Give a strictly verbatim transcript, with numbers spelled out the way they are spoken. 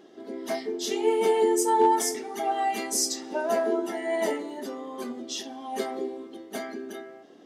Jesus Christ, her little child.